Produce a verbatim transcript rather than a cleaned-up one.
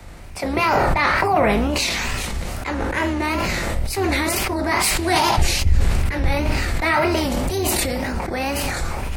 to melt that orange, and, and then someone has to pull that switch, and then that will leave these two with